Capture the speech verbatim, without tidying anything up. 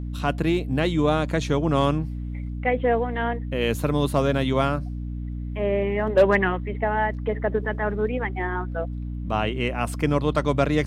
Jatri, Nahioa, kaixo egunon. Kaixo egunon. E, zer modu zaude Nahioa? E, ondo, bueno, pizka bat kezkatuta eta urduri, baina ondo. Bai, e, azken ordutako berriak